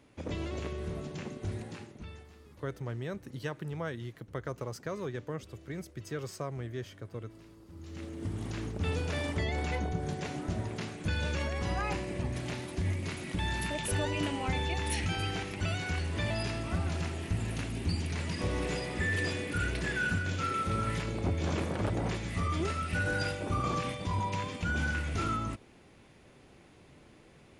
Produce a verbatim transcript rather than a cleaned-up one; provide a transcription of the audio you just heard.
какой-то момент, я понимаю, и пока ты рассказывал, я понял, что, в принципе, те же самые вещи, которые... Let's go in the market.